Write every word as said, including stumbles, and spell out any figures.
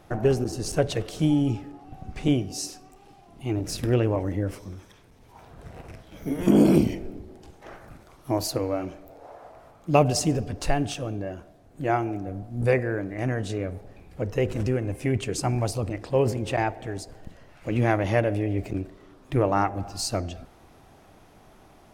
Our business is such a key piece, and it's really what we're here for. Also, um, love to see the potential and the young, and the vigor and the energy of what they can do in the future. Some of us looking at closing chapters. What you have ahead of you, you can do a lot with this subject.